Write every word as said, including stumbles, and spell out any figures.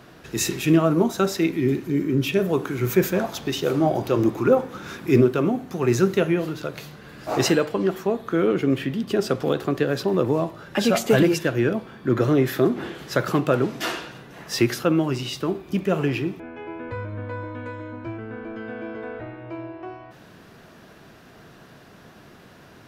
Et généralement, ça, c'est une chèvre que je fais faire spécialement en termes de couleur, et notamment pour les intérieurs de sac. Et c'est la première fois que je me suis dit, tiens, ça pourrait être intéressant d'avoir ça à l'extérieur. Le grain est fin, ça craint pas l'eau, c'est extrêmement résistant, hyper léger.